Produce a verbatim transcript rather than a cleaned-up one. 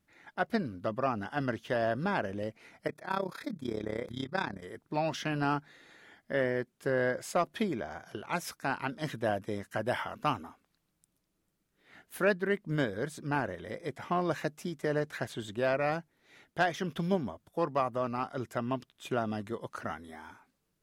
أبن دبرانا أمريكا مارلة ات أو خديلة يباني ات بلانشنا ات صابيلا العسقة عم إخدادي قدها طانا. فريدريك ميرز مارلة ات هال ختيتة تخصص جارة باشم تموما بقرب بعضانا التممت سلامة أوكرانيا.